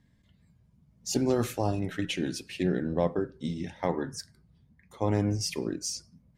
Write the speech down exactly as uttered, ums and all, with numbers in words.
Similar flying creatures appear in Robert E. Howard's Conan stories.